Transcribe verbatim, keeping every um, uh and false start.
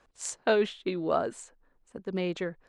"So she was," said the Major.